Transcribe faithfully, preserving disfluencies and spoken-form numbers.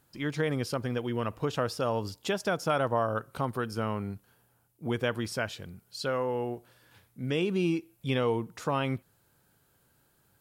Ear training is something that we want to push ourselves just outside of our comfort zone with every session. So maybe, you know, trying